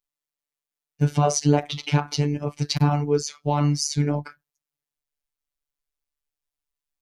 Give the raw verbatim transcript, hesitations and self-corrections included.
The first elected captain of the town was Juan Sunog.